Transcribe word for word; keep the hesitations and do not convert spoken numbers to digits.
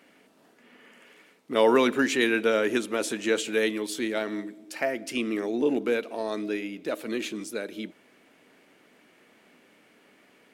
No, I really appreciated uh, his message yesterday, and you'll see I'm tag teaming a little bit on the definitions that he